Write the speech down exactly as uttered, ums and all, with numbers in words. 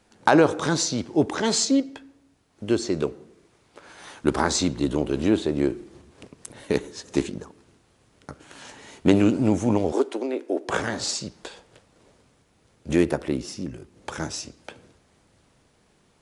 à leur principe, au principe de ces dons. Le principe des dons de Dieu, c'est Dieu. C'est évident. Mais nous, nous voulons retourner au principe. Dieu est appelé ici le principe.